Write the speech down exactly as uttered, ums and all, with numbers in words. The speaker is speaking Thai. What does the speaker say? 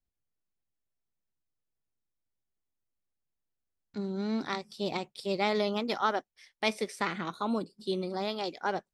อืมโอเคโอเคได้เลยงั้นเดี๋ยวอ้อแบบไปศึกษาหาข้อมูลอีกทีหนึ่งแล้วยังไงเดี๋ยวอ้อแบบ